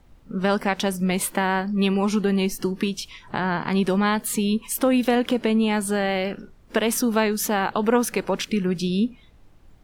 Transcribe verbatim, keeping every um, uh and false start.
Veľká časť mesta, nemôžu do nej vstúpiť ani domáci. Stojí veľké peniaze, presúvajú sa obrovské počty ľudí.